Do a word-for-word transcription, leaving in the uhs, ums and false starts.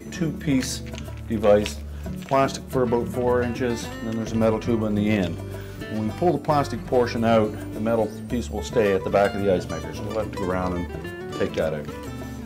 two-piece device, plastic for about four inches, and then there's a metal tube on the end. When we pull the plastic portion out, the metal piece will stay at the back of the ice maker, so we'll have to go around and take that out.